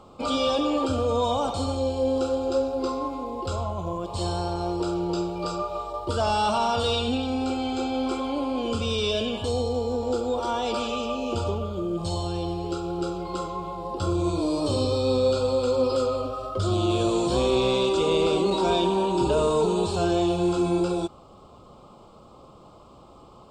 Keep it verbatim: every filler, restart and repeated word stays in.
Chiến mùa thu có chàng già lính biển khu ai đi tung hoành. Chiều về trên cánh đồng xanh.